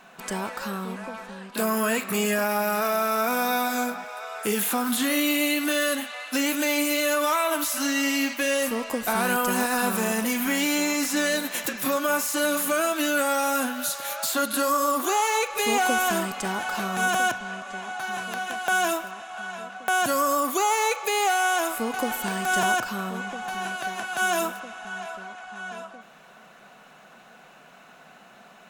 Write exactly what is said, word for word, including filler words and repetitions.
dot com. Don't wake me up if I'm dreaming. Leave me here while I'm sleeping. I don't have any reason to pull myself from your arms, so don't wake me up. Don't wake me up. Vocalfy dot com.